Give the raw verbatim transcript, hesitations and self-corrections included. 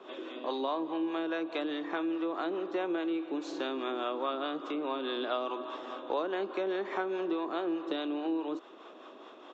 اللهم لك الحمد أنت ملك السماوات والأرض ولك الحمد أنت نور